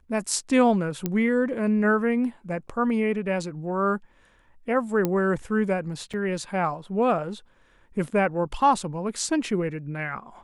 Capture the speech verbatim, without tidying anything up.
That stillness, weird, unnerving, that permeated, as it were, everywhere through that mysterious house, was, if that were possible, accentuated now.